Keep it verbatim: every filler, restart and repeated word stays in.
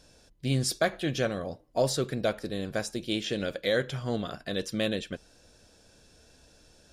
The Inspector General also conducted an investigation of Air Tahoma and its management.